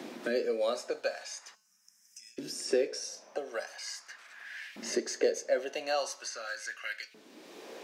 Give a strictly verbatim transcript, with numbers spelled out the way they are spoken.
It wants the best. Give six the rest. Six gets everything else besides the cricket.